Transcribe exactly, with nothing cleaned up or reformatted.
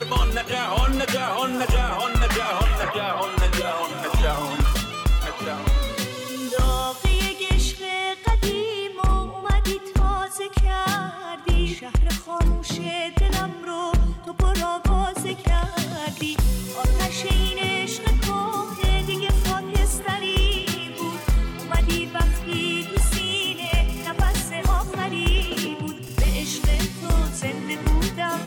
On the ground, on the ground, on the ground, on the ground, on the ground, on the ground, on the ground, on the ground. داغی عشق قدیم اومدی تازه کردی، شهر خاموش دلم رو تو پرآوازه کردی. آتش این عشق کهنه دیگه خاکستری بود، اومدی وقتی تو سینه نفس آخری بود. به عشق تو زنده بودم،